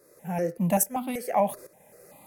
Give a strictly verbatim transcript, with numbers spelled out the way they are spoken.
halten. Das mache ich auch.